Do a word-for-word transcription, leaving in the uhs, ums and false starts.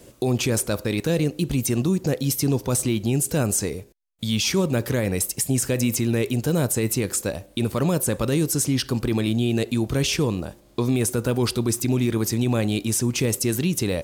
Он часто авторитарен и претендует на истину в последней инстанции. Еще одна крайность – снисходительная интонация текста. Информация подается слишком прямолинейно и упрощенно. Вместо того, чтобы стимулировать внимание и соучастие зрителя,